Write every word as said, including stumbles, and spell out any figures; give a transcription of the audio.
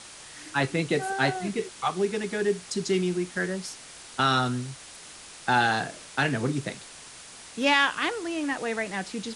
I think it's I think it's probably going to go to to Jamie Lee Curtis. Um, uh, I don't know. What do you think? Yeah, I'm leaning that way right now too, just